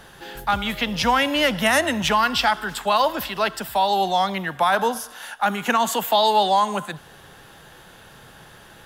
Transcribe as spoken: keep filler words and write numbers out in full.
Um, you can join me again in John chapter twelve if you'd like to follow along in your Bibles. Um, you can also follow along with the